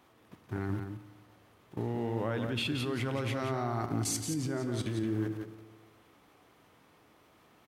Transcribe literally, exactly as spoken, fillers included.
Né? O, a L B X hoje ela já, nos quinze anos de,